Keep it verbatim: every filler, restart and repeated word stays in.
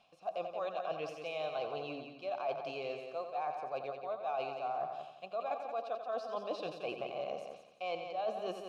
It's important to understand, like, when you get ideas, go back to what your core values are and go back to what your personal mission statement is. And does this